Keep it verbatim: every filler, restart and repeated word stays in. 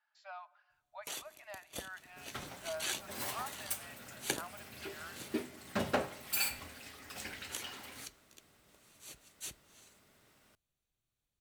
So what you're looking at here is uh, the top image is how it appears.